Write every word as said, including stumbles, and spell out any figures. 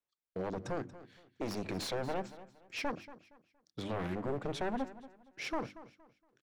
All the time. Is he conservative? Sure. Is Laura Ingraham conservative? Sure.